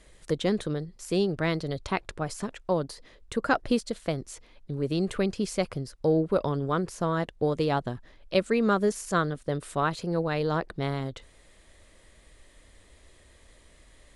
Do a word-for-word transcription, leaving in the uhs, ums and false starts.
The gentleman, seeing Brandon attacked by such odds, took up his defence, and within twenty seconds all were on one side or the other, every mother's son of them fighting away like mad.